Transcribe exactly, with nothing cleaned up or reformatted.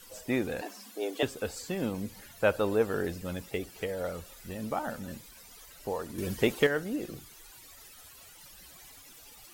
Let's do this. You just assume that the liver is going to take care of the environment for you and take care of you.